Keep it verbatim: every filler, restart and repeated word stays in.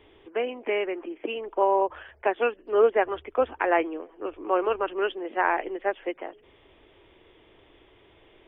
veinte, veinticinco casos, nuevos diagnósticos al año. Nos movemos más o menos en esa en esas fechas.